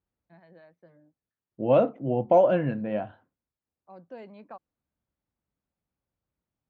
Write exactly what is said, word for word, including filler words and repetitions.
人还是在圣人？我我包 N 人的呀。哦，对你搞